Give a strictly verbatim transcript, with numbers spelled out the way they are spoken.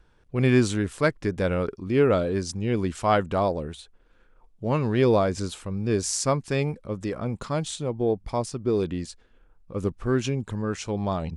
When it is reflected that a lira is nearly five dollars, one realizes from this something of the unconscionable possibilities of the Persian commercial mind.